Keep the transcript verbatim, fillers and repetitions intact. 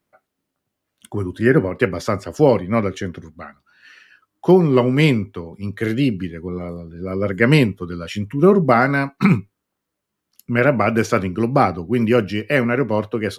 come tutti gli aeroporti, abbastanza fuori, no, dal centro urbano. Con l'aumento incredibile, con la, l'allargamento della cintura urbana, Mehrabad è stato inglobato, quindi oggi è un aeroporto che